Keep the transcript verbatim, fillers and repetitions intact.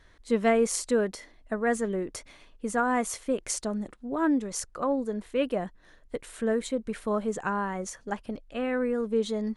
Gervase stood, irresolute, his eyes fixed on that wondrous golden figure that floated before his eyes like an aerial vision